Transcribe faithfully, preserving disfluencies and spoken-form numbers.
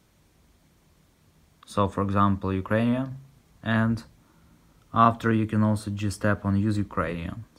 So for example, Ukrainian, and after you can also just tap on use Ukrainian.